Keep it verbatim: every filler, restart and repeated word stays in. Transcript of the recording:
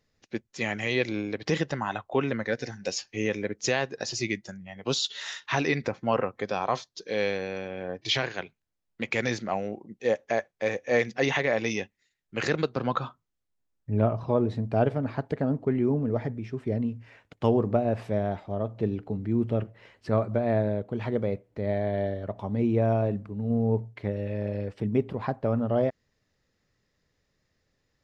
بت يعني هي اللي بتخدم على كل مجالات الهندسه، هي اللي بتساعد اساسي جدا. يعني بص، هل انت في مره كده عرفت آه تشغل ميكانيزم او آه آه آه آه اي حاجه آلية من غير ما تبرمجها؟ لا خالص. انت عارف انا حتى كمان كل يوم الواحد بيشوف يعني تطور بقى في حوارات الكمبيوتر، سواء بقى كل حاجة بقت آه، رقمية، البنوك، آه، في المترو حتى وانا رايح